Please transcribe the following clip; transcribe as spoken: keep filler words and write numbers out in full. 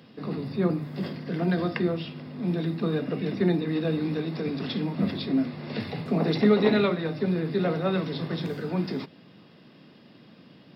de corrupción en los negocios, un delito de apropiación indebida y un delito de intrusismo profesional. Como testigo tiene la obligación de decir la verdad de lo que sepa y se le pregunte.